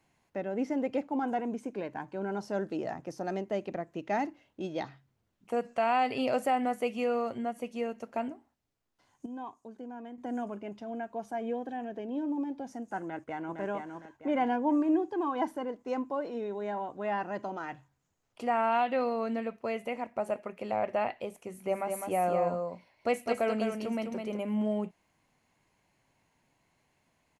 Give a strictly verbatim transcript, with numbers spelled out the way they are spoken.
Pero dicen de que es como andar en bicicleta, que uno no se olvida, que solamente hay que practicar y ya. Total, y o sea, ¿no has seguido, no has seguido tocando? No, últimamente no, porque entre una cosa y otra no he tenido un momento de sentarme al piano, pero mira, en algún minuto me voy a hacer el tiempo y voy a, voy a retomar. Claro, no lo puedes dejar pasar porque la verdad es que es demasiado, pues tocar un instrumento tiene mucho